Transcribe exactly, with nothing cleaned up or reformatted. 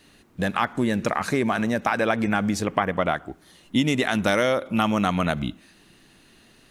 Dan aku yang terakhir, maknanya tak ada lagi Nabi selepas daripada aku. Ini di antara nama-nama Nabi.